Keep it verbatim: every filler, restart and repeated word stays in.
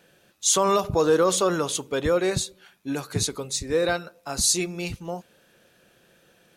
Son los poderosos, los superiores, los que se consideran a sí mismos